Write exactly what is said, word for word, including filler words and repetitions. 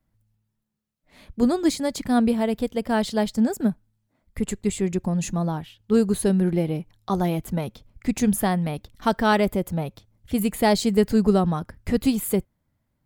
Bunun dışına çıkan bir hareketle karşılaştınız mı? Küçük düşürücü konuşmalar, duygu sömürüleri, alay etmek, küçümsenmek, hakaret etmek, fiziksel şiddet uygulamak, kötü hissetmek.